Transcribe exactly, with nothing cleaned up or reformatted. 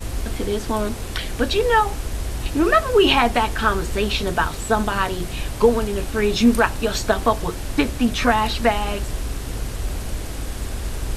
to this one. But you know, you remember we had that conversation about somebody going in the fridge, you wrap your stuff up with fifty trash bags.